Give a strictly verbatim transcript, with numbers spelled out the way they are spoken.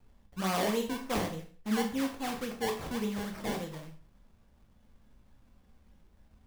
Tomorrow is Friday, and the dew point is just shooting on Saturday.